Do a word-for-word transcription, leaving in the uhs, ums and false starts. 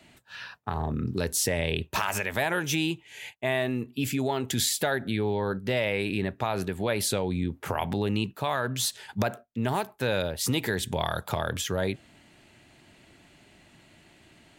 um, let's say, positive energy. And if you want to start your day in a positive way, so you probably need carbs, but not the Snickers bar carbs, right?